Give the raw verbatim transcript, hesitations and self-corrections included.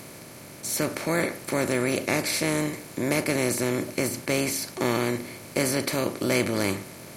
Support for the reaction mechanism is based on isotope labeling.